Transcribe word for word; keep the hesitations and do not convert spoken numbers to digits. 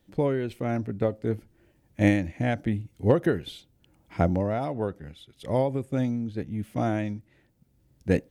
employers find productive and happy workers, high morale workers. It's all the things that you find that